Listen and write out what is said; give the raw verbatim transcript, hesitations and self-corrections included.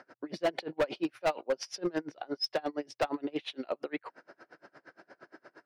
resented what he felt was Simmons and Stanley's domination of the recording.